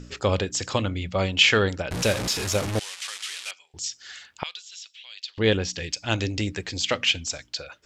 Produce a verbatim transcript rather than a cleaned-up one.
safeguard its economy by ensuring that debt is at more appropriate levels. How does this apply to real estate and indeed the construction sector?